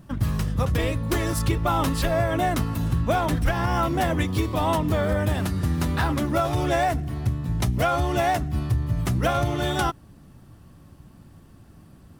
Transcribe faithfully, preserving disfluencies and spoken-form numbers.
A big wheels keep on turning, well, Proud Mary keep on burning, and we're rolling, rolling, rolling on.